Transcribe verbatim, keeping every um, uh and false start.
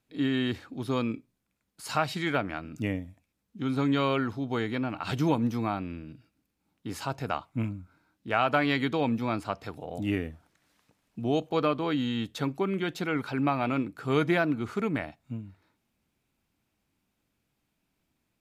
이 우선 사실이라면 예. 윤석열 후보에게는 아주 엄중한 이 사태다. 음. 야당에게도 엄중한 사태고 예. 무엇보다도 이 정권 교체를 갈망하는 거대한 그 흐름에 음.